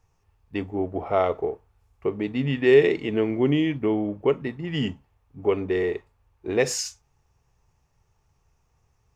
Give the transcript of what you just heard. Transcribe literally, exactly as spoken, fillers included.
ɗiggugo haako to ɓe ɗiɗi ɗe ina ngoni dow goɗɗe ɗiɗi gonde less